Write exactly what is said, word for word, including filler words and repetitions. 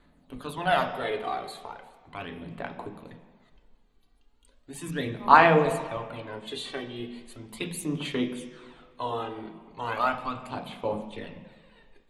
Because when I upgraded to i O S five, the battery went down quickly. This has been iOS Helping. I've just shown you some tips and tricks on my iPod Touch fourth gen.